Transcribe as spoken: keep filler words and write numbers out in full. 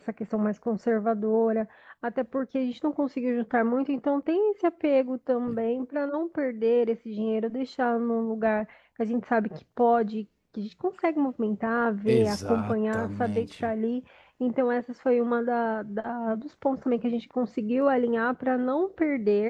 essa questão mais conservadora, até porque a gente não conseguiu juntar muito, então tem esse apego também para não perder esse dinheiro, deixar num lugar que a gente sabe que pode, que a gente consegue movimentar, ver, acompanhar, saber que está ali. Então essas foi uma da, da, dos pontos também que a gente conseguiu alinhar para não perder